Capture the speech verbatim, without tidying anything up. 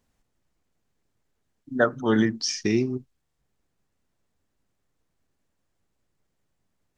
La policía.